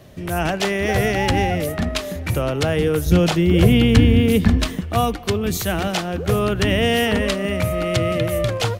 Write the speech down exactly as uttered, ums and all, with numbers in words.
নারে তলায় যদি অকুল সাগরে